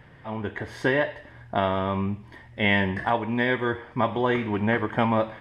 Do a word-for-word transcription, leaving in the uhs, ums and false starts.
on the cassette, um, and I would never, my blade would never come up